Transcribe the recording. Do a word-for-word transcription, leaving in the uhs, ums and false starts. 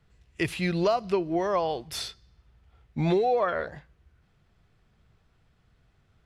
if you love the world more